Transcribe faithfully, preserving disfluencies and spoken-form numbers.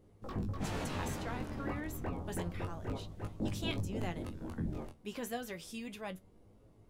test drive careers was in college. You can't do that anymore because those are huge red